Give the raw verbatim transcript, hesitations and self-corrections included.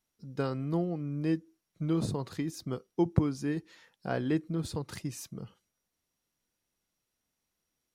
d'un non-ethnocentrisme opposé à l'ethnocentrisme.